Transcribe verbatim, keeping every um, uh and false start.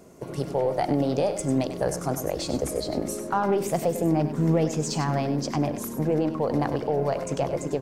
people that need it to make those conservation decisions. Our reefs are facing their greatest challenge, and it's really important that we all work together to give